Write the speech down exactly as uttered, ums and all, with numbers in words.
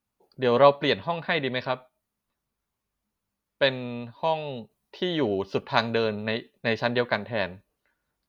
เดี๋ยวเราเปลี่ยนห้องให้ดีไหมครับ? เป็นห้องที่อยู่สุดทางเดินใน ในชั้นเดียวกันแทน